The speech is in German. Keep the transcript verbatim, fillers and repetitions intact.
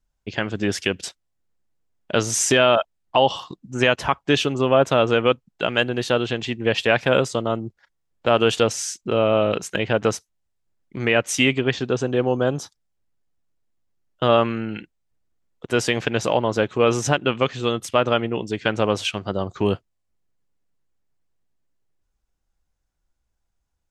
die Kämpfe, die es gibt. Also es ist ja auch sehr taktisch und so weiter. Also er wird am Ende nicht dadurch entschieden, wer stärker ist, sondern dadurch, dass äh, Snake halt das mehr zielgerichtet ist in dem Moment. Ähm, deswegen finde ich es auch noch sehr cool. Also es ist halt eine, wirklich so eine zwei drei Minuten Sequenz, aber es ist schon verdammt cool.